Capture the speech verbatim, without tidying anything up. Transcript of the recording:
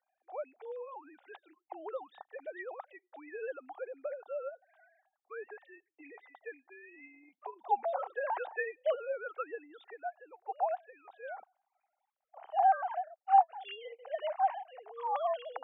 ¿Cuánto infraestructura usted planeó que cuide de la mujer embarazada? Pues es inexistente y con cómo se hace puede haber todavía niños que nacen o como hacen, o sea.